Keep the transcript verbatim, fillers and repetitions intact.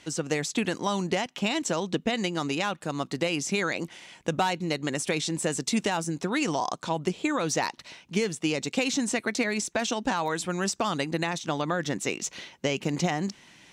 of their student loan debt canceled depending on the outcome of today's hearing. The Biden administration says a two thousand three law called the HEROES Act gives the Education Secretary special powers when responding to national emergencies. They contend